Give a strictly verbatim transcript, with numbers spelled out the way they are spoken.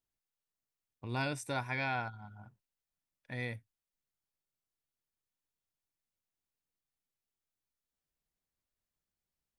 والله يا اسطى حاجة. ايه؟